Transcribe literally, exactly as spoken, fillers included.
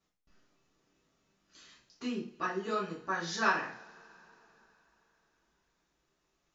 ты паленый пожара